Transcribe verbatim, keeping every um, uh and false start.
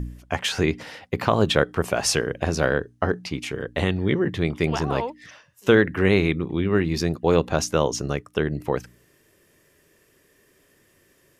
actually a college art professor as our art teacher. And we were doing things wow. in like third grade. We were using oil pastels in like third and fourth